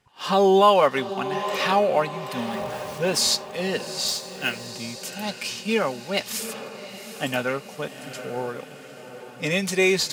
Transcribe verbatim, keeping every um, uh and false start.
Hello everyone, how are you doing? This is M D Tech here with another quick tutorial. And in today's